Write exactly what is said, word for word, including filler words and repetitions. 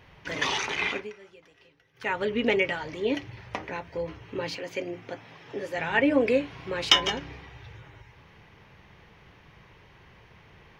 अभी तो ये देखें चावल भी मैंने डाल दिए हैं और आपको माशाल्लाह से नज़र आ रहे होंगे माशाल्लाह।